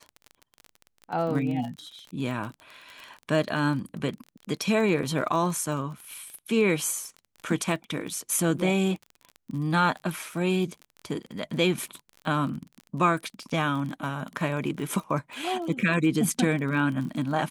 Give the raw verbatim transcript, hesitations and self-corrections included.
Oh, yes. Range. Yeah. But um, but the terriers are also fierce protectors, so yeah. they not afraid to. They've um, barked down a coyote before. The coyote just turned around and, and left.